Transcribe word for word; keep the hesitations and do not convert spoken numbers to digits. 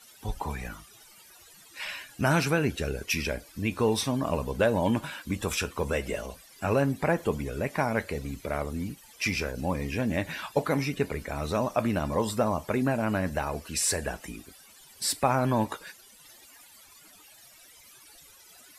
pokoja. Náš veliteľ, čiže Nicholson alebo Delon, by to všetko vedel. A len preto by lekárke výpravy, čiže mojej žene, okamžite prikázal, aby nám rozdala primerané dávky sedatív. Spánok